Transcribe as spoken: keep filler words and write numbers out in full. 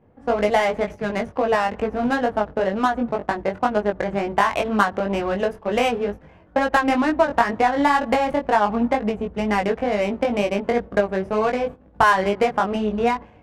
sobre la deserción escolar, que es uno de los factores más importantes cuando se presenta el matoneo en los colegios. Pero también muy importante hablar de ese trabajo interdisciplinario que deben tener entre profesores, padres de familia